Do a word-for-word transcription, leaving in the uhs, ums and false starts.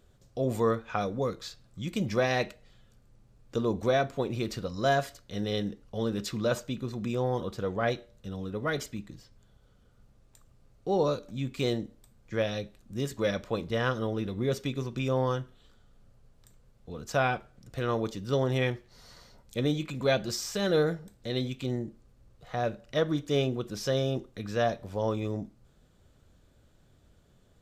over how it works. You can drag the little grab point here to the left, and then only the two left speakers will be on, or to the right and only the right speakers. Or you can drag this grab point down and only the rear speakers will be on, or the top, depending on what you're doing here. And then you can grab the center, and then you can have everything with the same exact volume